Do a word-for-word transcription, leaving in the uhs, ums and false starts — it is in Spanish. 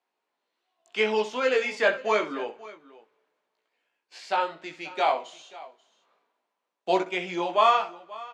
que Josué le dice al pueblo: santificaos, porque Jehová